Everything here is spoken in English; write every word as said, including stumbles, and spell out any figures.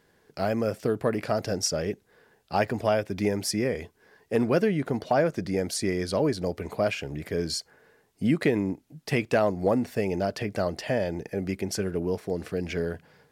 I'm a third-party content site. I comply with the D M C A. And whether you comply with the D M C A is always an open question, because you can take down one thing and not take down ten and be considered a willful infringer